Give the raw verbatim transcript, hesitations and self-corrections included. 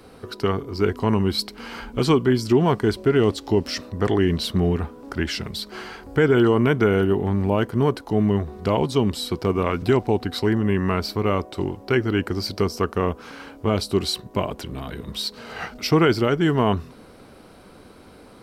The Economist, esot bijis drūmākais periods kopš Berlīnes mūra krišanas. Pēdējo nedēļu un laika notikumu daudzums tādā ģeopolitikas līmenī mēs varētu teikt arī, ka tas ir tāds tā kā vēstures pātrinājums. Šoreiz raidījumā